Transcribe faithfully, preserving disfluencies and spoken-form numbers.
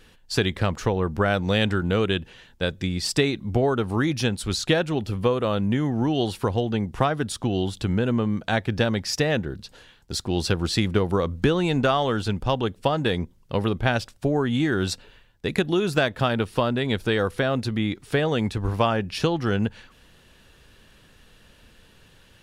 City Comptroller Brad Lander noted that the State Board of Regents was scheduled to vote on new rules for holding private schools to minimum academic standards. The schools have received over a billion dollars in public funding over the past four years. They could lose that kind of funding if they are found to be failing to provide children